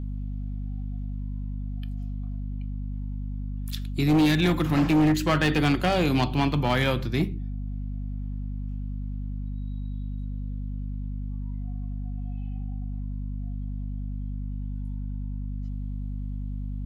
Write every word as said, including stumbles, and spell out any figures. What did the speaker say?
ఇది నియర్లీ ఒక twenty minutes పాటు అయితే కనుక మొత్తం అంతా బాయిల్ అవుతుంది.